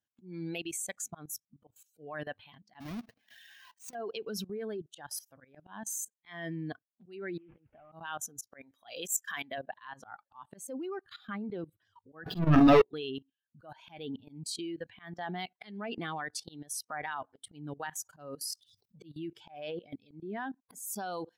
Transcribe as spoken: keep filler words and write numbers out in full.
maybe six months before the pandemic. So it was really just three of us, and we were using Soho House and Spring Place kind of as our office. So we were kind of working remotely go heading into the pandemic. And right now our team is spread out between the West Coast, the U K, and India. So